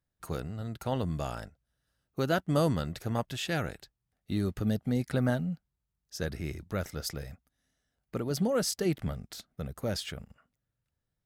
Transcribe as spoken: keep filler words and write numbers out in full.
Quinn and Columbine, who at that moment come up to share it. "You permit me, Clement?" said he, breathlessly. But it was more a statement than a question.